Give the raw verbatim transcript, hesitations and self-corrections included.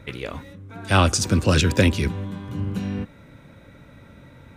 Radio. Alex, it's been a pleasure. Thank you.